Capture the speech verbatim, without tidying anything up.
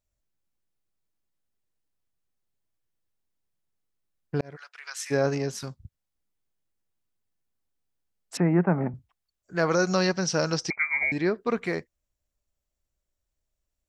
Claro, la privacidad y eso. Sí, yo también. La verdad no había pensado en los tigres de vidrio porque